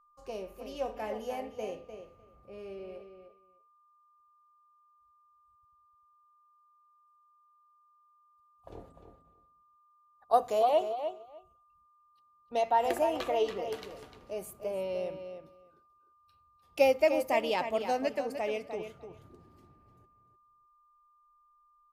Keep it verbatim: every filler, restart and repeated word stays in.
que frío, caliente, eh, ok, me parece increíble. Este, ¿qué te gustaría? ¿Por dónde te gustaría el tour?